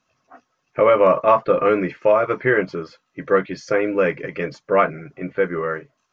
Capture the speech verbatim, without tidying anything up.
However, after only five appearances, he broke his same leg against Brighton in February.